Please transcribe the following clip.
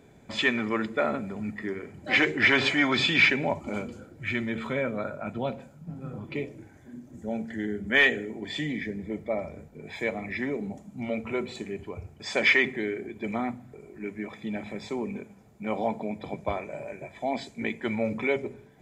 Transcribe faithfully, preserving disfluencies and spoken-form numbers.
Ancienne Volta, donc euh, je, je suis aussi chez moi. Euh, j'ai mes frères à, à droite, ok. Donc, euh, mais aussi, je ne veux pas faire injure. Mon, mon club, c'est l'Étoile. Sachez que demain, le Burkina Faso ne, ne rencontre pas la, la France, mais que mon club